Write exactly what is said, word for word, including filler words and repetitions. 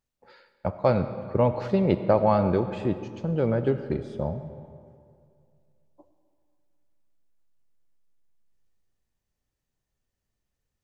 약간 그런 크림이 있다고 하는데 혹시 추천 좀 해줄 수 있어?